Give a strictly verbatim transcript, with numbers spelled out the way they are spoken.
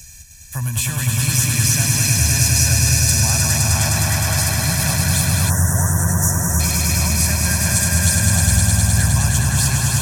From ensuring easy assembly and disassembly to monitoring highly requested new colors for their award-winning seating, they don't send their customers to much. Their modular seating